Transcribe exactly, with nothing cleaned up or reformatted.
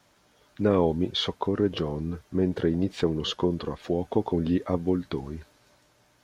Naomi soccorre John mentre inizia uno scontro a fuoco con gli avvoltoi.